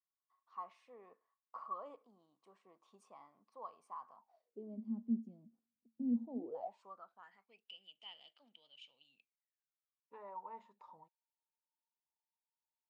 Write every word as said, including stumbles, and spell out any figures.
还是可以就是提前做一下的，因为它毕竟预后来说的话，它会给你带来更多的收益。对，我也是同意。